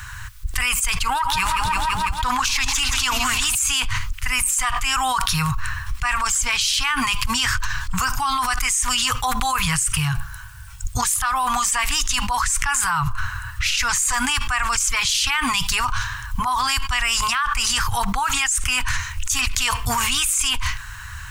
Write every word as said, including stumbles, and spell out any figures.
тридцять років, тому що тільки у віці тридцять років первосвященник міг виконувати свої обов'язки. У Старому Завіті Бог сказав, що сини первосвященників могли перейняти їх обов'язки тільки у віці